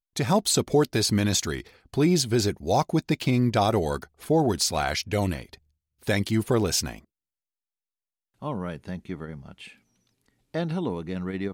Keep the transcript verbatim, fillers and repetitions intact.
To help support this ministry, please visit walkwiththeking.org forward slash donate. Thank you for listening. All right, thank you very much. And hello again, radio